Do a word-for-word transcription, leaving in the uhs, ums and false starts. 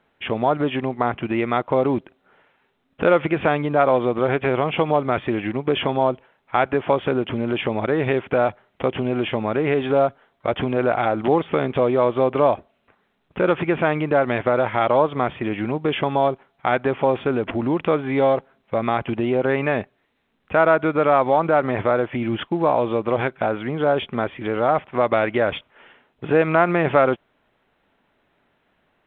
شمال به جنوب محدوده مکارود. ترافیک سنگین در آزادراه تهران شمال مسیر جنوب به شمال، حد فاصله تونل شماره هفده تا تونل شماره هجده و تونل البرز تا انتهای آزادراه. ترافیک سنگین در محور هراز مسیر جنوب به شمال، حد فاصله پولور تا زیار و محدوده رینه. تردد روان در محور فیروزکوه و آزادراه قزوین رشت مسیر رفت و برگشت. ضمناً محور